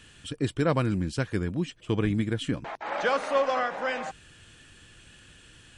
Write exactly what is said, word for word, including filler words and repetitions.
Esperaban el mensaje de Bush sobre inmigración.